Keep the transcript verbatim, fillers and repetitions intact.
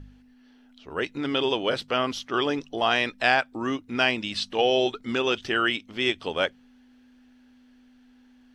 So right in the middle of westbound Sterling line at Route ninety, stalled military vehicle. That